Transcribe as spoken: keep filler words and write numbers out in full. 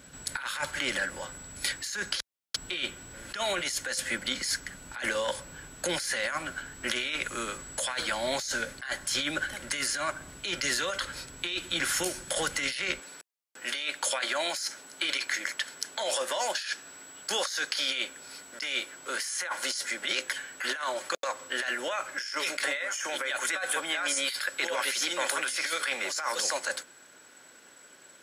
à rappeler la loi. Ce qui est dans l'espace public, alors, concerne les euh, croyances intimes des uns et des autres, et il faut protéger les croyances et les cultes. En revanche, pour ce qui est des euh, services publics, là encore, la loi, je vous claire, on va écouter le Premier ministre Édouard Philippe en train de s'exprimer. Pardon.